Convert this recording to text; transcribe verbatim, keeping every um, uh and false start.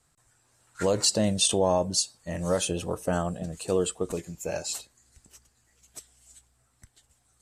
Blood-stained swabs and rushes were found and the killers quickly confessed.